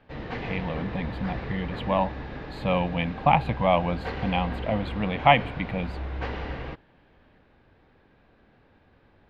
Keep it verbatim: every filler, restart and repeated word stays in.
Halo and things in that period as well. So when Classic WoW was announced, I was really hyped because